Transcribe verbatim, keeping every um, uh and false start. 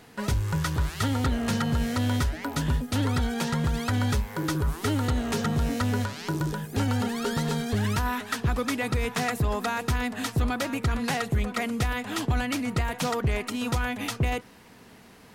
Be the greatest over time. So my baby come, let's drink and dine. All I need is that old dirty wine. That